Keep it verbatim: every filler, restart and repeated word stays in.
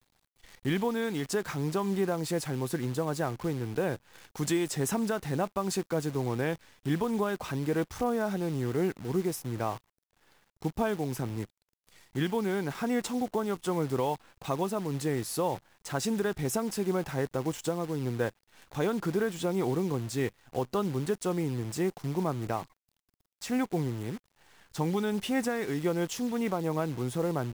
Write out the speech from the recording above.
일본은 일제강점기 당시의 잘못을 인정하지 않고 있는데 굳이 제삼자 대납 방식까지 동원해 일본과의 관계를 풀어야 하는 이유를 모르겠습니다. 구팔공삼님. 일본은 한일 청구권 협정을 들어 과거사 문제에 있어 자신들의 배상 책임을 다했다고 주장하고 있는데 과연 그들의 주장이 옳은 건지 어떤 문제점이 있는지 궁금합니다. 칠육공육 님. 정부는 피해자의 의견을 충분히 반영한 문서를 만